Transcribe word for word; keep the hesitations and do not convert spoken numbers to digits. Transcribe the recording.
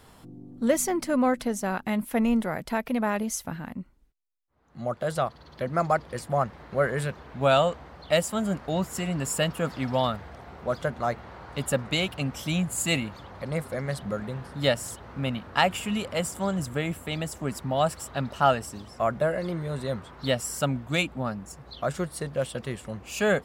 Listen to Mortaza and Fanindra talking about Isfahan. Mortaza, tell me about Isfahan. Where is it? Well, Isfahan's an old city in the center of Iran. What's it like? It's a big and clean city. Any famous buildings? Yes, many. Actually, Isfahan is very famous for its mosques and palaces. Are there any museums? Yes, some great ones. I should see the city soon. Sure,